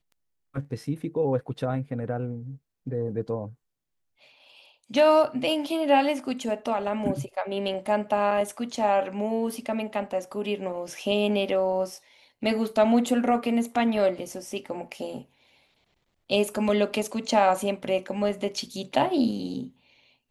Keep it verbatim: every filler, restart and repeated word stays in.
específico o escuchabas en general de, de todo? Yo de- en general escucho de toda la música. A mí me encanta escuchar música, me encanta descubrir nuevos géneros. Me gusta mucho el rock en español, eso sí, como que es como lo que escuchaba siempre como desde chiquita